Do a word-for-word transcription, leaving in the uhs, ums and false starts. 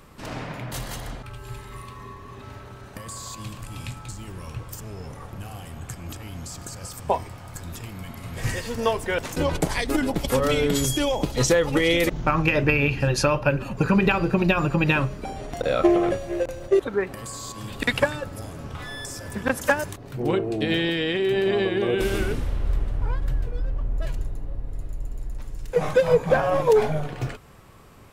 S C P zero four nine contained successfully. Fuck. Containment unit. This is not good. Bro, is there really? Found get a B and it's open. They're coming down, they're coming down, they're coming down. They are coming. To me. You can't. You just can't. What is? No.